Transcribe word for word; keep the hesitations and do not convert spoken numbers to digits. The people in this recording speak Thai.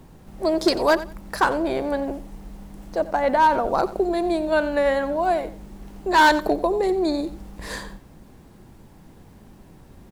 มึงคิดว่าครั้งนี้มันจะไปได้หรอวะกูไม่มีเงินเลยเว้ยงานกูก็ไม่มี